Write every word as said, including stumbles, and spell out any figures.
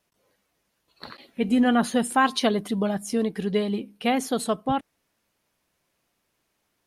E di non assuefarci alle tribolazioni crudeli che esso sopporta